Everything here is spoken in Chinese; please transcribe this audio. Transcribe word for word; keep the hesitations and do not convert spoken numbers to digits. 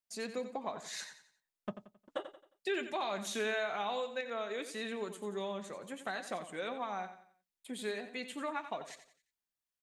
其实都不好吃，就是不好吃。然后那个，尤其是我初中的时候，就是反正小学的话，就是比初中还好吃。